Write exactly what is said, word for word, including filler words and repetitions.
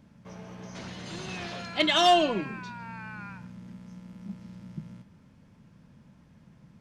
And owned!